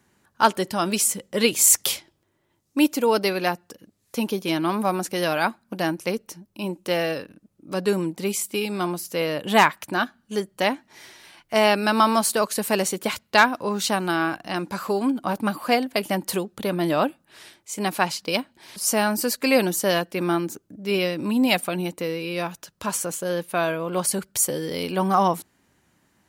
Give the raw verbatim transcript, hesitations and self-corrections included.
alltid ta en viss risk. Mitt råd är väl att tänka igenom vad man ska göra ordentligt. Inte vara dumdristig, man måste räkna lite. Eh, men man måste också fälla sitt hjärta och känna en passion. Och att man själv verkligen tror på det man gör, sin affärsidé. Sen så skulle jag nog säga att det man, det, min erfarenhet är ju att passa sig för att låsa upp sig i långa avtal.